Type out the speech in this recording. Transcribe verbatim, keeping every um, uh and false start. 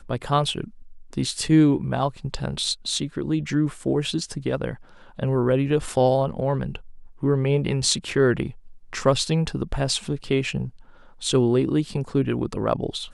By concert, these two malcontents secretly drew forces together and were ready to fall on Ormond, who remained in security, trusting to the pacification so lately concluded with the rebels.